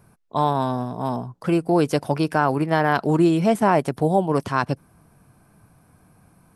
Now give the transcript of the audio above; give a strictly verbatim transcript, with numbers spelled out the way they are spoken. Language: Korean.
어, 어. 그리고 이제 거기가 우리나라, 우리 회사 이제 보험으로 다